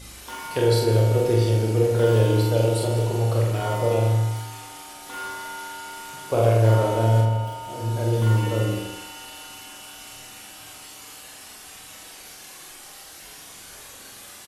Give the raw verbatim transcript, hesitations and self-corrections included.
que lo estuviera protegiendo, pero en realidad lo estaba usando como carnada para, para agarrar a, al innombrable.